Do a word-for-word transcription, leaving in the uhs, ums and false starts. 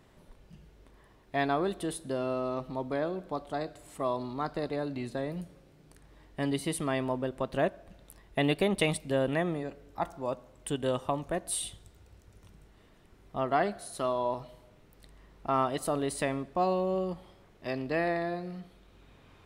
And I will choose the mobile portrait from Material Design, and this is my mobile portrait. And you can change the name your artboard to the home page. Alright, so uh, it's only sample, and then